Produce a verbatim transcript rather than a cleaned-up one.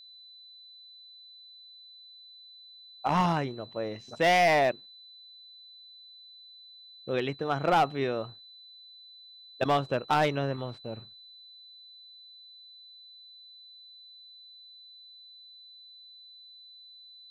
Ay, no puede ser. Lo que listo más rápido. The Monster. Ay, no es The Monster.